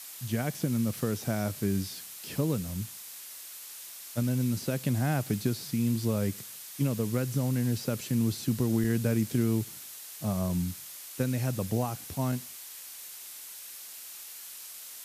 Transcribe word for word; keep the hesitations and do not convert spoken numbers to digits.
Jackson in the first half is killing them. And then in the second half, it just seems like, you know, the red zone interception was super weird that he threw. Um, then they had the block punt.